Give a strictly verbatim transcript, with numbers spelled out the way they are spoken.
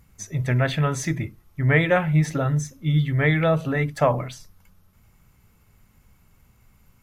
International City, Jumeirah Islands y Jumeirah Lake Towers.